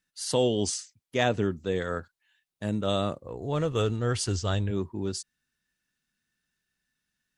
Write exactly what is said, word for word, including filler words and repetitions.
souls gathered there. And uh, one of the nurses I knew who was